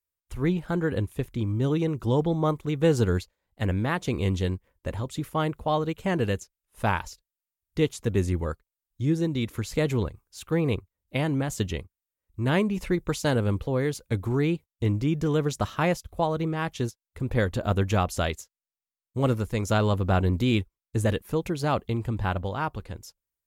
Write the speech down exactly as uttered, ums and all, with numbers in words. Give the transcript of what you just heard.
three hundred fifty million global monthly visitors, and a matching engine that helps you find quality candidates fast. Ditch the busy work. Use Indeed for scheduling, screening, and messaging. ninety-three percent of employers agree Indeed delivers the highest quality matches compared to other job sites. One of the things I love about Indeed is that it filters out incompatible applicants.